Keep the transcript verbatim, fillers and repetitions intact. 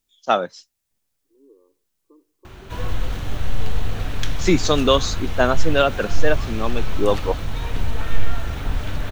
¿sabes? Sí, son dos y están haciendo la tercera, si no me equivoco.